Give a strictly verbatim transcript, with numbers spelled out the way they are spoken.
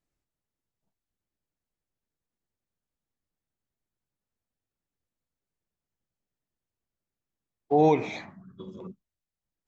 قول.